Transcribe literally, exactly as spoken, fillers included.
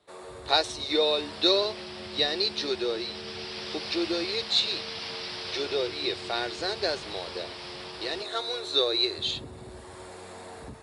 پس یالدا یعنی جدایی. خب جدایی چی؟ جدایی فرزند از مادر، یعنی همون زایش.